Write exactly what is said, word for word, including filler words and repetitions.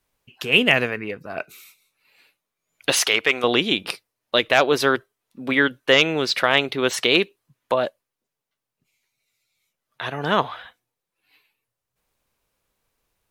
gain out of any of that? Escaping the league. Like, that was her weird thing, was trying to escape, but I don't know.